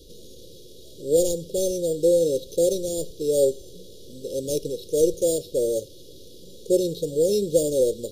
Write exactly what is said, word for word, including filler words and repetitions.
What I'm planning on doing is cutting off the oak and making it straight across there, putting some wings on it of